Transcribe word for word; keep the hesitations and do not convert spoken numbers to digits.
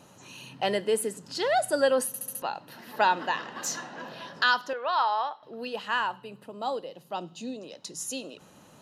And this is just a little step up from that. After all, we have been promoted from junior to senior.